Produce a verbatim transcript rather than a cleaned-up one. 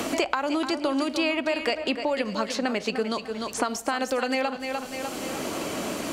അറുന്നൂറ്റി തൊണ്ണൂറ്റിയേഴ് പേർക്ക് ഇപ്പോഴും ഭക്ഷണം എത്തിക്കുന്നു. സംസ്ഥാനത്തുടനീളം